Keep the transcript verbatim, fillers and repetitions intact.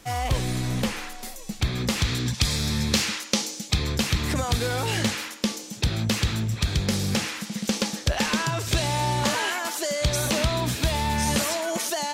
Come on, girl.